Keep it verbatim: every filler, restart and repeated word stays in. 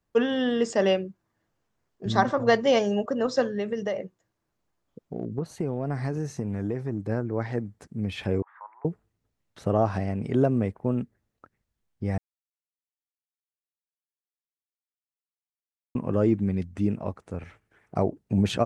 كل سلام. مش عارفة مم. بجد، يعني ممكن نوصل للليفل ده امتى؟ وبصي، هو انا حاسس ان الليفل ده الواحد مش هيوصل له بصراحة، يعني الا لما يكون يعني قريب من الدين اكتر، او مش